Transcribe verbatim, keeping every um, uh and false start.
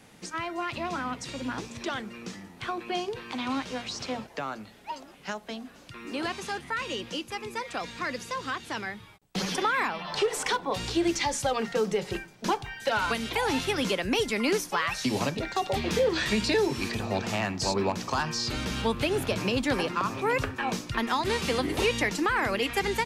I want your allowance for the month. Done. Helping, and I want yours too. Done. Helping. New episode Friday at eight, seven Central, part of So Hot Summer. Tomorrow. Cutest couple, Keely Teslow and Phil Diffie. What the? When Phil and Keely get a major news flash. You want to be a couple? I do. Me too. We could hold hands while we walk to class. Will things get majorly awkward? Oh. An all-new Phil of the Future tomorrow at eight, seven Central.